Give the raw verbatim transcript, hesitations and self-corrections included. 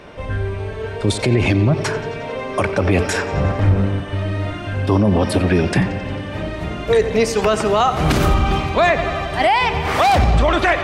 तो उसके लिए हिम्मत और तबीयत दोनों बहुत जरूरी होते हैं। इतनी सुबह सुबह, ओए! अरे ओए, छोड़ उसे।